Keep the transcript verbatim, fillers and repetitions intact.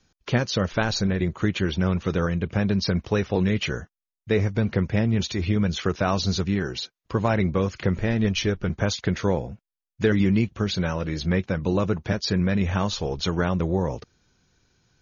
Cats are fascinating creatures known for their independence and playful nature. They have been companions to humans for thousands of years, providing both companionship and pest control. Their unique personalities make them beloved pets in many households around the world.